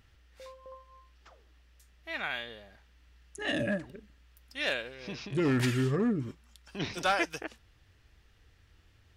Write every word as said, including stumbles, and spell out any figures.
And I... Yeah. Yeah. The,